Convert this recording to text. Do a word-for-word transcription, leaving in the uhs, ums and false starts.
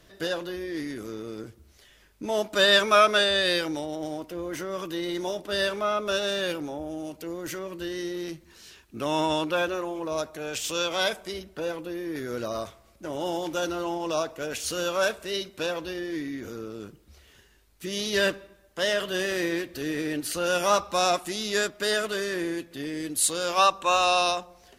Perdu. Mon père, ma mère m'ont toujours dit, mon père, ma mère m'ont toujours dit, dans donne là que je serais fille perdue là, dans donne là que je serais fille perdue. Fille perdue, tu ne seras pas, fille perdue, tu ne seras pas.